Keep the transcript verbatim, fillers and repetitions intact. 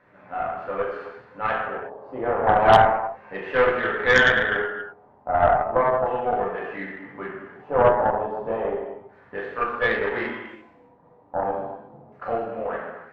Uh, so it's nice to see her roll out. It shows your carrier uh, rubber board that you would show up on this day, this first day of the week, on a cold morning.